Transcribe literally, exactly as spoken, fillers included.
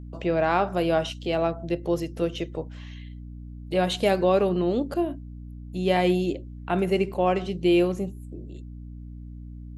piorava, e eu acho que ela depositou, tipo, eu acho que é agora ou nunca, e aí a misericórdia de Deus